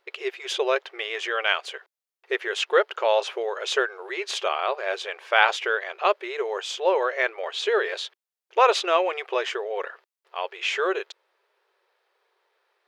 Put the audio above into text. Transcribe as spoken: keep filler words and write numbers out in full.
if you select me as your announcer. If your script calls for a certain read style, as in faster and upbeat or slower and more serious, let us know when you place your order. I'll be sure to